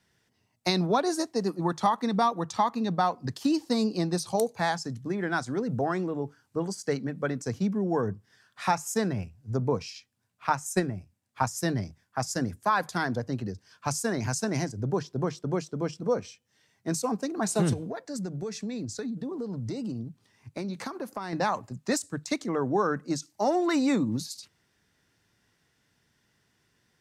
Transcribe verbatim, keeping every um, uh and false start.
And what is it that we're talking about? We're talking about the key thing in this whole passage, believe it or not, it's a really boring little, little statement, but it's a Hebrew word, hasene, the bush. Hasene, hasene, hasene. Five times, I think it is. Hasene, hasene, hasene, the bush, the bush, the bush, the bush, the bush. And so I'm thinking to myself, hmm. so what does the bush mean? So you do a little digging, and you come to find out that this particular word is only used